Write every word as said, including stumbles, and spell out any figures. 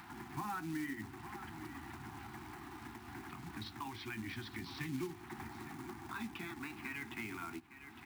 Pardon me. Verdammtes ausländisches Gesindel. I can't make head or tail out of you.